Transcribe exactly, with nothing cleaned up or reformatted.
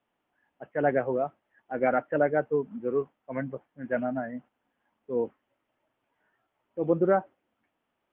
अच्छा लगा होगा। अगर अच्छा लगा तो ज़रूर कमेंट बॉक्स में জানাना है। तो তো বন্ধুরা